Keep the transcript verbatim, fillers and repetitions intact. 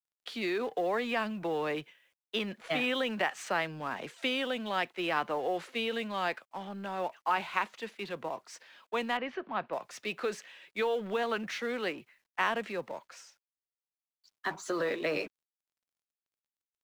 you or a young boy in yeah. feeling that same way, feeling like the other, or feeling like, oh no, I have to fit a box, when that isn't my box, because you're well and truly out of your box. Absolutely.